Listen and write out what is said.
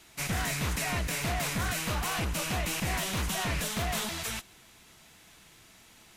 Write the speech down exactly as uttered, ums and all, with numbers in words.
stand the pain, hide behind the pain, can't you stand the pain?